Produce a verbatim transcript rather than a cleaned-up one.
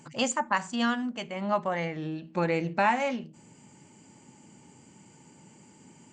esa pasión que tengo por el, por el pádel